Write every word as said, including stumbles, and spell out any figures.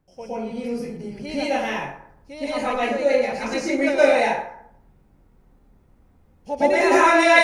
คนที่รู้สึกดีพี่นะฮะที่ทำอะไรตัวเองอยากทำในชีวิตเลยอ่ะผมไม่ได้ทำเลย